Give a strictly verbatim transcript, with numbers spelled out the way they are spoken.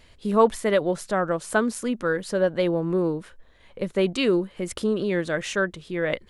He hopes that it will startle some sleeper so that they will move. If they do, his keen ears are sure to hear it.